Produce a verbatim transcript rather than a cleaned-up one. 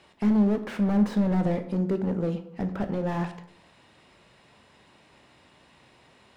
Annie looked from one to another indignantly, and Putney laughed.